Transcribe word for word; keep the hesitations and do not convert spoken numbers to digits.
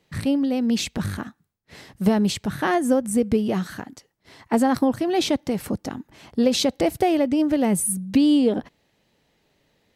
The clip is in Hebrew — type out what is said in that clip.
הולכים למשפחה, והמשפחה הזאת זה ביחד. אז אנחנו הולכים לשתף אותם, לשתף את הילדים ולהסביר